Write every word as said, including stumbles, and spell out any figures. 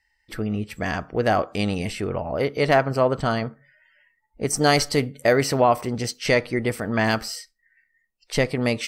between each map without any issue at all. It, it happens all the time. It's nice to every so often just check your different maps, check and make